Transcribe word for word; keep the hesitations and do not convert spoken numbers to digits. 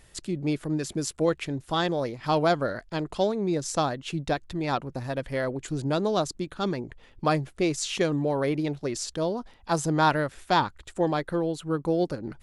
rescued me from this misfortune finally, however, and calling me aside, she decked me out with a head of hair which was nonetheless becoming. My face shone more radiantly still, as a matter of fact, for my curls were golden.